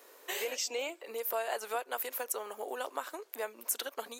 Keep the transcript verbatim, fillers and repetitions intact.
Wenig Schnee? Nee, voll. Also wir wollten auf jeden Fall so nochmal Urlaub machen. Wir haben zu dritt noch nie